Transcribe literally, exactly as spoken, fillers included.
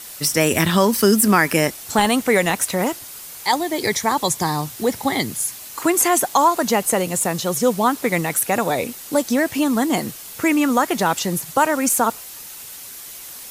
Thursday at Whole Foods Market. Planning for your next trip? Elevate your travel style with Quince. Quince has all the jet-setting essentials you'll want for your next getaway, like European linen, premium luggage options, buttery soft